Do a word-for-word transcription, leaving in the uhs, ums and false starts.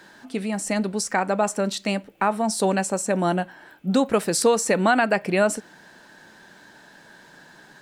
que vinha sendo buscada há bastante tempo, avançou nessa Semana do Professor, Semana da Criança.